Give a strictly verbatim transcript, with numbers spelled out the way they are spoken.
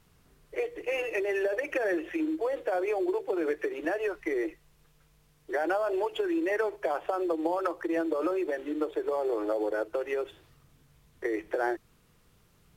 En la década del cincuenta había un grupo de veterinarios que ganaban mucho dinero cazando monos, criándolos y vendiéndoselos a los laboratorios extranjeros.